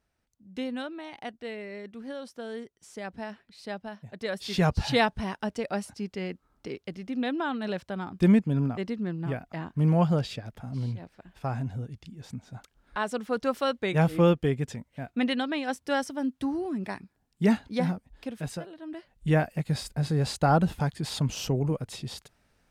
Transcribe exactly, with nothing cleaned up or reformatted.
Det er noget med, at øh, du hedder jo stadig Sherpa, Sherpa, ja. og det er også dit Sherpa. Sherpa, og det er også dit, øh, det, er det dit mellemnavn eller efternavn? Det er mit mellemnavn. Det er dit mellemnavn, ja. ja. Min mor hedder Sherpa, og min Sherpa. far han hedder Ediasen. Så. Altså, du, får, du har fået begge Jeg har fået begge ting, ja. Men det er noget med, at I også, du har også været en duo engang. Ja, ja. Det har vi. Kan du fortælle altså, lidt om det? Ja, jeg, kan, altså, jeg startede faktisk som soloartist